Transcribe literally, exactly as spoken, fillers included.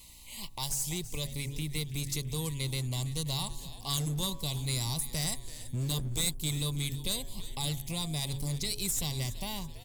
असली प्रकृति दे बिच दौड़ने दे नंद दा अनुभव करने आस्तै नब्बे किलोमीटर अल्ट्रा मैराथन च हिस्सा लैता।